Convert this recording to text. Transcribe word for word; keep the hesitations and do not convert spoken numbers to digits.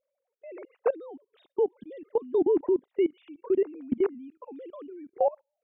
Spokesman for the local state she couldn't immediately comment on the report.